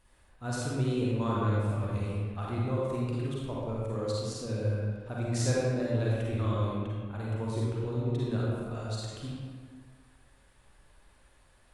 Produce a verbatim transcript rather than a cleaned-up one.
As for me and my work Friday, I did not think it was proper for us to stir, having seven men left behind, and it was employment enough for us to keep